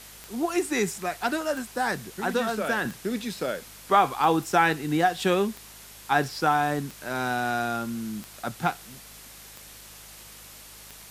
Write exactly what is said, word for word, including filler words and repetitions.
What is this? Like, I don't understand. Who I don't understand. Sign? Who would you sign? Bruv, I would sign Iniacho. I'd sign um a pa-